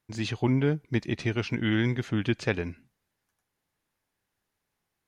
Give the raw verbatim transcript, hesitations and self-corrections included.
sich runde, mit ätherischen Ölen gefüllte Zellen.